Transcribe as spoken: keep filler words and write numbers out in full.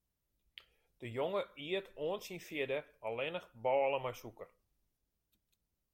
De jonge iet oant syn fjirde allinnich bolle mei sûker.